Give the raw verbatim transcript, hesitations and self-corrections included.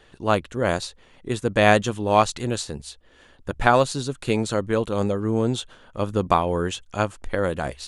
like dress, is the badge of lost innocence. The palaces of kings are built on the ruins of the bowers of paradise.